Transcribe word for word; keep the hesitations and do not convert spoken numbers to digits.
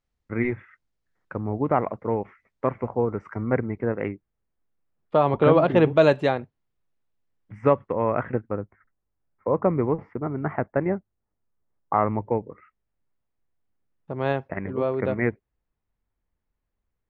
الريف كان موجود على الأطراف، طرف خالص، كان مرمي كده بعيد. فاهمك، اللي هو وكان اخر بيبص. البلد يعني. بالظبط، اه، آخر البلد. فهو كان بيبص بقى من الناحية التانية على المقابر. تمام، يعني حلو بص، قوي ده. كمية